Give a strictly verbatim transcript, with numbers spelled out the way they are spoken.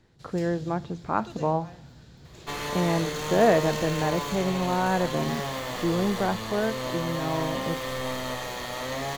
clear as much as possible. And it's good. I've been meditating a lot. I've been doing breath work, even though it's